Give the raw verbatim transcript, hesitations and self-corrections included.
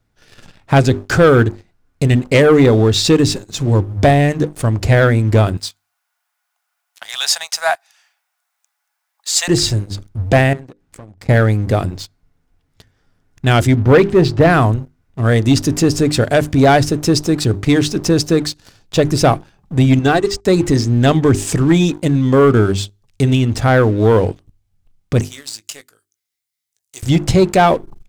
has occurred in an area where citizens were banned from carrying guns. Are you listening to that? Citizens banned from carrying guns. Now, if you break this down, all right, these statistics are F B I statistics or peer statistics. Check this out. The United States is number three in murders in the entire world. But here's the kicker. If you take out